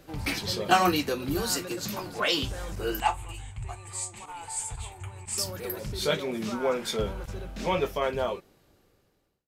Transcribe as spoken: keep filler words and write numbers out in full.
Not only the music is great, lovely, but the studio is such a great experience. Secondly, we wanted to we wanted to find out